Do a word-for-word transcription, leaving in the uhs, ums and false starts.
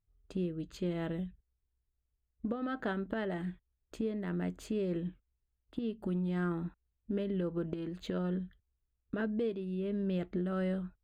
tye i wi cere boma Kampala tye namba acel ki i kunyango me lobo del col ma bedo iye mit loyo.